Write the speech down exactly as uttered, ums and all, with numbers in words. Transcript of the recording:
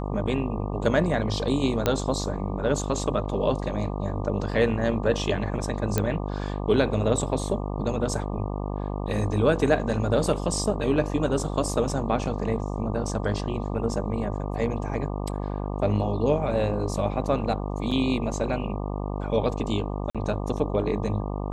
ما بين. وكمان يعني مش اي مدارس خاصه، يعني مدارس خاصه بقت طبقات كمان. يعني انت متخيل انها ما بقتش، يعني احنا مثلا كان زمان يقول لك ده مدرسه خاصه وده مدرسه حكومه. آه، دلوقتي لا، ده المدرسه الخاصه ده يقول لك في مدرسه خاصه مثلا ب عشرة آلاف، في مدرسه ب عشرين، في مدرسه ب مية. فا- فاهم انت حاجه؟ فالموضوع آه، صراحه لا، في مثلا حوارات كتير. فانت تتفق ولا ايه الدنيا؟